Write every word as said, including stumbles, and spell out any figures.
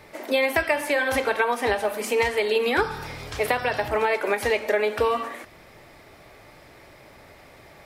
Y en esta ocasión nos encontramos en las oficinas de Linio, esta plataforma de comercio electrónico